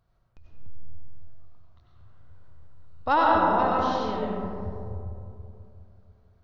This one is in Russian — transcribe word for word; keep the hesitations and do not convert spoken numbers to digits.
Папа вообще.